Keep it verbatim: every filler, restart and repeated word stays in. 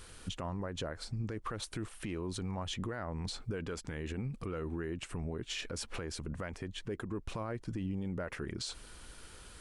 On by Jackson, they pressed through fields and marshy grounds, their destination a low ridge from which, as a place of advantage, they could reply to the Union batteries.